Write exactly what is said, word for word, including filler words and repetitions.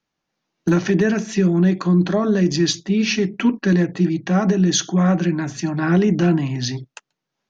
La federazione controlla e gestisce tutte le attività delle squadre nazionali danesi.